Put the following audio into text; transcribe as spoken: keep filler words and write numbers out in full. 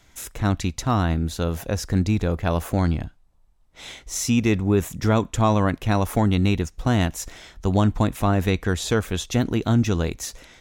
County Times of Escondido, California. Seeded with drought-tolerant California native plants, the one point five acre surface gently undulates,